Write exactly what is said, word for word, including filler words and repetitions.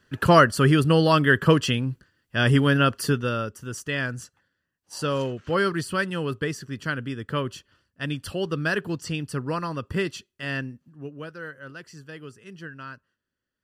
card, so he was no longer coaching. Uh, he went up to the to the stands. So Pollo Briseño was basically trying to be the coach, and he told the medical team to run on the pitch, and whether Alexis Vega was injured or not,